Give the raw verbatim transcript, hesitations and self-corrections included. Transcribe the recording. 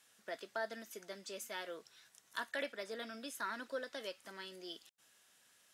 ప్రతిపాదనను సిద్ధం చేశారు. అక్కడి ప్రజల నుండి సానుకూలత వ్యక్తమైంది.